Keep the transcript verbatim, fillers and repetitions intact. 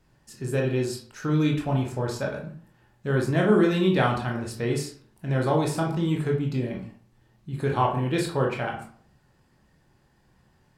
is that it is truly twenty-four seven. There is never really any downtime in the space, and there's always something you could be doing. You could hop into a Discord chat.